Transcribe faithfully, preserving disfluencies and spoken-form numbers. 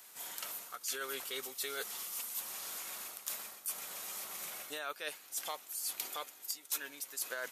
auxiliary cable to it. Yeah, okay, let's pop, let's pop, see what's underneath this bad